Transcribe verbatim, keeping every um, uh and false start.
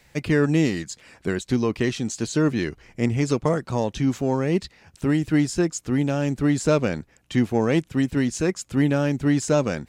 care needs. There's two locations to serve you. In Hazel Park, call two four eight, three three six, three nine three seven, two four eight, three three six, three nine three seven.